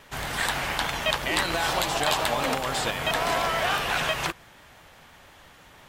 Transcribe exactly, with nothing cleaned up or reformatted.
And that one's just one more save.